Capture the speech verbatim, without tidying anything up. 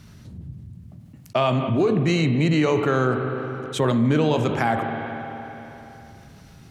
Um, would be mediocre, sort of middle of the pack